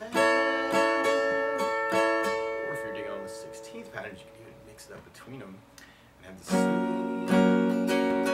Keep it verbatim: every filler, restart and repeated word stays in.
Or if you're digging on the sixteenth pattern, you can even mix it up between them and have the C.